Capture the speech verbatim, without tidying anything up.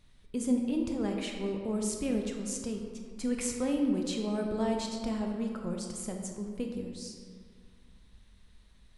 is an intellectual or spiritual state, to explain which you are obliged to have recourse to sensible figures.